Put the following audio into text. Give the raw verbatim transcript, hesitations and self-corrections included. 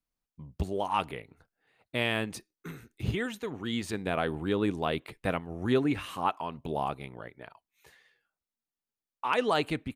blogging. And here's the reason that I really like, that I'm really hot on blogging right now. I like it